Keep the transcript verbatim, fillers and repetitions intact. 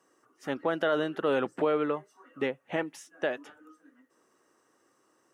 Se encuentra dentro del pueblo de Hempstead.